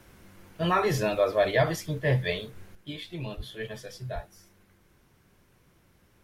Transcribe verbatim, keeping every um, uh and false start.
analisando as variáveis que intervêm e estimando suas necessidades.